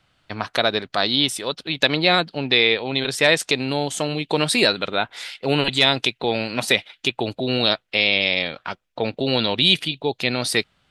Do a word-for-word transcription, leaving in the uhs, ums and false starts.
más caras del país y otro, y también llegan un- de universidades que no son muy conocidas, ¿verdad? Unos llegan que con, no sé, que con un, eh, a- con un honorífico, que no sé